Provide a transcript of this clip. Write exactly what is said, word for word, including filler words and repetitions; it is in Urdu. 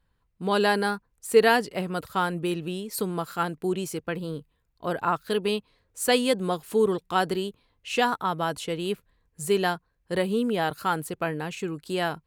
مولانا سراج احمد خان بیلوی ثم خانپوری سے پڑھیں اور آخر میں سید مغفور القادری شاہ آباد شریف ضلع رحیم یار خان سے پڑھنا شروع کیا ۔